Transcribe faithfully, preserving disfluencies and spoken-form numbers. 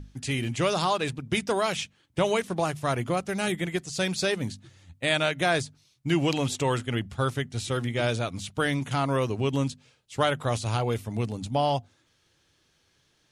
Guaranteed. Enjoy the holidays, but beat the rush. Don't wait for Black Friday. Go out there now. You're going to get the same savings. And, uh, guys, new Woodlands store is going to be perfect to serve you guys out in Spring, Conroe, the Woodlands. It's right across the highway from Woodlands Mall.